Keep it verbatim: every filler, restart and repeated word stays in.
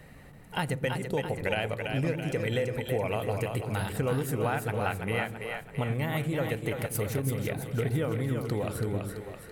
อาจจะเป็นที่ตัวผมก็ได้แบบเลือกที่จะไม่เล่นเพราะกลัวแล้วเราจะติดมาคือเรารู้สึกว่าหลังๆเนี่ยมันง่ายที่เราจะติดกับโซเชียลมีเดียโดยที่เราไม่รู้ตัวคือ